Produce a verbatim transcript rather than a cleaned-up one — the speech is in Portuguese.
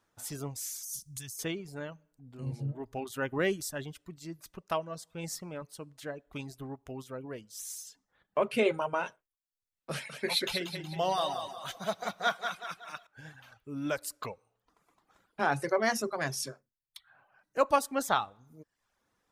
Season dezesseis, né, do uhum. RuPaul's Drag Race, a gente podia disputar o nosso conhecimento sobre drag queens do RuPaul's Drag Race. Ok, mamá. Ok, mom. Let's go. Ah, você começa ou eu começo? Eu posso começar.